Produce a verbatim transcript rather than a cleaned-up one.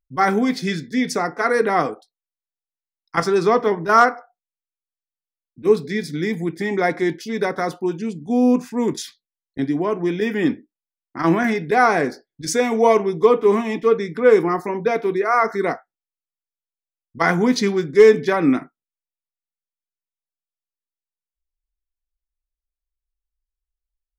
by which his deeds are carried out. As a result of that, those deeds live with him like a tree that has produced good fruits in the world we live in. And when he dies, the same word will go to him into the grave, and from there to the Akhirah, by which he will gain Jannah.